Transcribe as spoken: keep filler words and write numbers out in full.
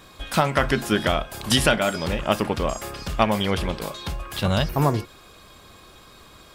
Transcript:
感覚っつうか時差があるのね、あそことは奄美大島とは。じゃない？奄美